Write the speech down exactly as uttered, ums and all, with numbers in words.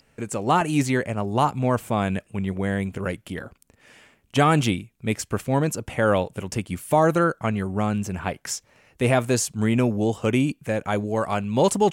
but it's a lot easier and a lot more fun when you're wearing the right gear. Janji makes performance apparel that'll take you farther on your runs and hikes. They have this merino wool hoodie that I wore on multiple